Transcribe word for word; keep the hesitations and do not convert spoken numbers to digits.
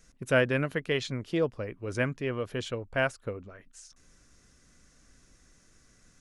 Its identification keel plate was empty of official passcode lights.